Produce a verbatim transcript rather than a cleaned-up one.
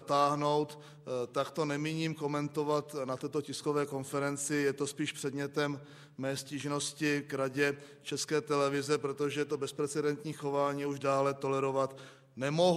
táhnout, tak to nemíním komentovat na této tiskové konferenci. Je to spíš předmětem mé stížnosti k Radě České televize, protože to bezprecedentní chování už dále tolerovat nemohu.